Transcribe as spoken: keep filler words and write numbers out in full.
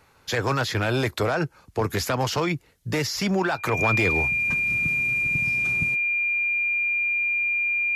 Consejo Nacional Electoral, porque estamos hoy de simulacro, Juan Diego.